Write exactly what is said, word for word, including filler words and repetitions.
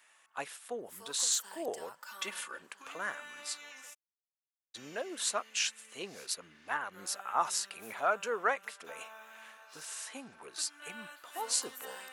I formed a score different plans. No such thing as a man's asking her directly. The thing was impossible.